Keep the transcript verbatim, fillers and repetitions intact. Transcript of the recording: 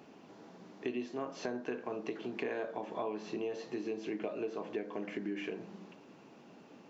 It is not centred on taking care of our senior citizens regardless of their contribution.